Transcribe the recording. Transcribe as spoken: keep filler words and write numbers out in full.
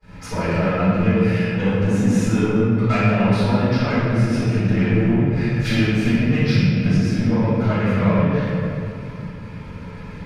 zwei, drei andere. Das ist eine Auswahlentscheidung, das ist ein Kriterium für, für die Menschen. Das ist überhaupt keine Frage.